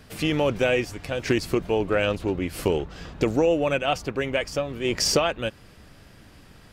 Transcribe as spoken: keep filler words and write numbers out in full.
A few more days, the country's football grounds will be full. The Roar wanted us to bring back some of the excitement